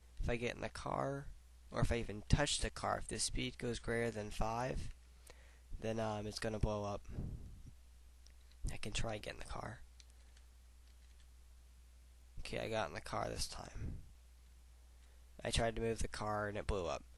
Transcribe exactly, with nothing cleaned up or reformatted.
if I get in the car, or if I even touch the car, if the speed goes greater than five, then um, it's going to blow up. I can try and get in the car. Okay, I got in the car this time. I tried to move the car and it blew up.